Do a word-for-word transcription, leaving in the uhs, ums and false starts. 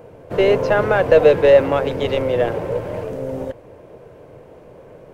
چند مرتبه به ماهیگیری میرم.